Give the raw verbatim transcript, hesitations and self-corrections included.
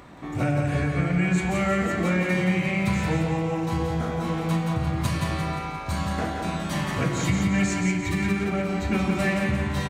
That heaven is worth waiting for, but you miss me too until then.